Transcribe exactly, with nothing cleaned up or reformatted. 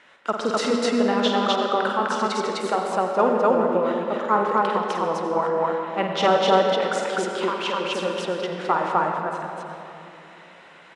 A platoon of the National Guard constituted itself self-owned, a private council of war, and judge executed capture of insurgent five five.